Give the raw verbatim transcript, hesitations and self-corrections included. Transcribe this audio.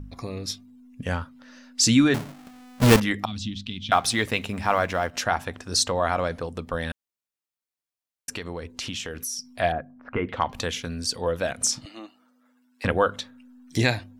clothes. Yeah. So you would, you had your, obviously your skate shop. So you're thinking, how do I drive traffic to the store? How do I build the brand? Let's give away t-shirts at skate competitions or events. Mm-hmm. And it worked. Yeah.